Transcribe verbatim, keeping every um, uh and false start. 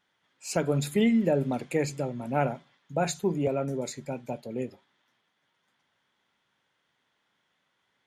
Segons fill del marquès d'Almenara, va estudiar a la Universitat de Toledo.